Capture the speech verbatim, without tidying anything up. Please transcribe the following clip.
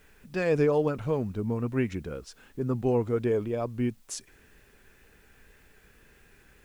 Day they all went home to Mona Brigida's in the Borgo degli Albizzi.